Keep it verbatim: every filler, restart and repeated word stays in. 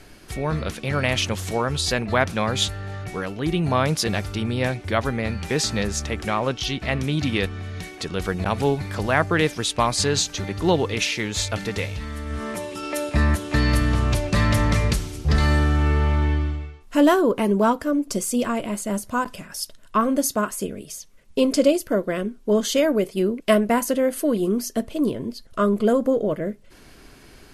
form of international forums and webinars where leading minds in academia, government, business, technology, and media deliver novel, collaborative responses to the global issues of the day. Hello and welcome to C I S S Podcast On the Spot series. In today's program, we'll share with you Ambassador Fu Ying's opinions on global order